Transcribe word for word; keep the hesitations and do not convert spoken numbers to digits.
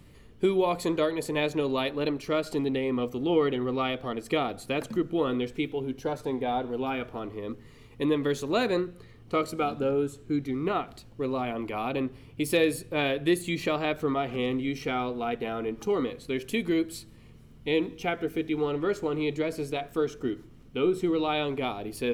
Who walks in darkness and has no light, let him trust in the name of the Lord and rely upon his God. So that's group one. There's people who trust in God, rely upon him. And then verse eleven talks about those who do not rely on God. And he says, uh, this you shall have from my hand, you shall lie down in torment. So there's two groups. In chapter fifty-one, verse one, he addresses that first group, those who rely on God. He says,